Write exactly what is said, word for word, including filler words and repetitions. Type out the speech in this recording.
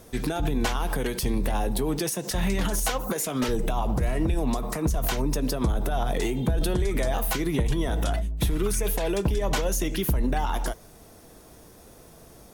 जितना भी ना करो चिंता, जो जैसा चाहे यहाँ सब वैसा मिलता। ब्रांड न्यू मक्खन सा फोन चमचमाता, एक बार जो ले गया फिर यहीं आता। शुरू से फॉलो किया बस एक ही फंडा।